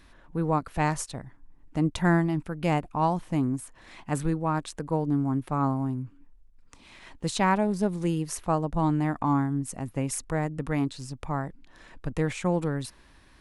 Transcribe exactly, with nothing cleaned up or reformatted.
We walk faster, then turn and forget all things as we watch the golden one following. The shadows of leaves fall upon their arms as they spread the branches apart, but their shoulders